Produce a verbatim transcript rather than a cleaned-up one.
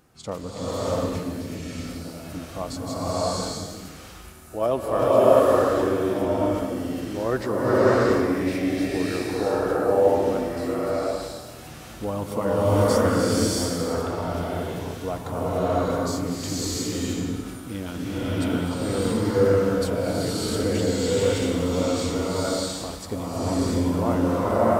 Start looking at the process. Wildfires, larger ramifications for your quality. Wildfire events like black carbon, C O two, and it's very clear, especially in the western U S, it's getting warmer and drier.